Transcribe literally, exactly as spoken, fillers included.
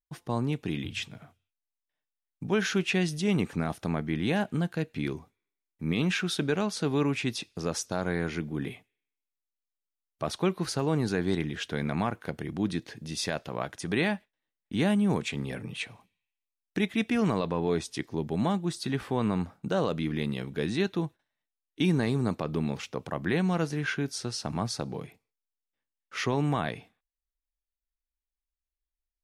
вполне приличную. Большую часть денег на автомобиль я накопил, меньшую собирался выручить за старые «Жигули». Поскольку в салоне заверили, что иномарка прибудет десятого октября, я не очень нервничал. Прикрепил на лобовое стекло бумагу с телефоном, дал объявление в газету и наивно подумал, что проблема разрешится сама собой. Шел май.